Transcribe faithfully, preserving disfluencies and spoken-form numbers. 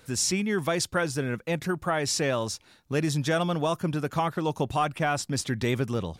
the Senior Vice President of Enterprise Sales. Ladies and gentlemen, welcome to the Conquer Local podcast, Mister David Little.